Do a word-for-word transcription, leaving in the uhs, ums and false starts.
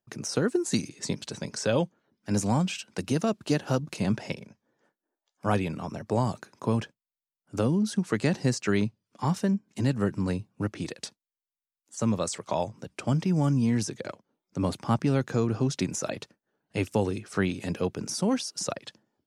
The Conservancy seems to think so, and has launched the Give Up GitHub campaign. Writing on their blog, quote, "Those who forget history often inadvertently repeat it. Some of us recall that twenty-one years ago, the most popular code hosting site, a fully free and open source site,